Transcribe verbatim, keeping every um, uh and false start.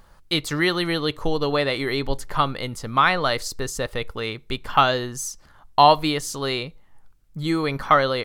it's really, really cool the way that you're able to come into my life specifically, because obviously you and Carly